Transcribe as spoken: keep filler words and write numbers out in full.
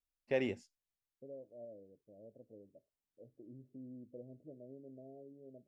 ¿Qué harías? Pero, a ver, te hago otra pregunta. Este, y si, por ejemplo, no viene nadie, una